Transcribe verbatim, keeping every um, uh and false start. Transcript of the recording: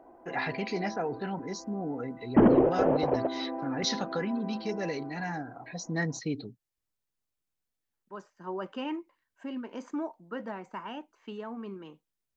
حكيت لناس او قلت لهم اسمه يعني انبهروا جدا، فمعلش فكريني بيه كده لان انا حاسس ان انا نسيته. بص، هو كان فيلم اسمه بضع ساعات في يوم ما.